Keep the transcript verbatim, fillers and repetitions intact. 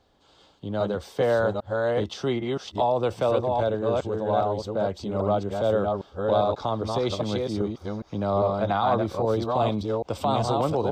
You know, they're fair. They treat all their fellow competitors with a lot of respect. You know, Roger Federer will have a conversation with you, you know, an hour before he's playing the finals of Wimbledon.